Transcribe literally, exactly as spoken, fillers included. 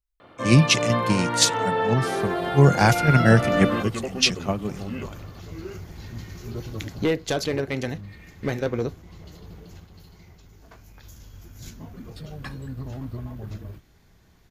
Gage and Gates are both from poor African American neighborhoods in Chicago, Illinois. ये चार cylinder का engine है, Mahindra Bolero.